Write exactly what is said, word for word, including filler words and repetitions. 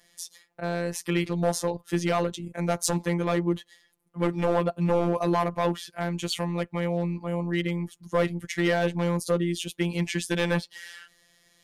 uh, skeletal muscle physiology, and that's something that I would would know know a lot about, um, just from like my own my own reading, writing for Triage, my own studies, just being interested in it.